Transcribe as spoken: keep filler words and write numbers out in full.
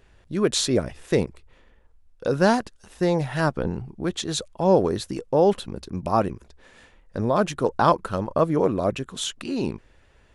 You would see, I think, that thing happen which is always the ultimate embodiment and logical outcome of your logical scheme.